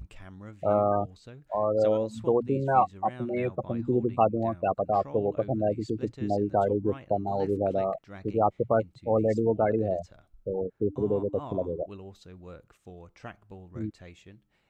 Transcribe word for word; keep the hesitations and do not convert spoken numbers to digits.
camera view also. So I'll swap these views around now by holding down Control and overlay splitters in the top right and left click, dragging into the editor. R R will also work for trackball rotation.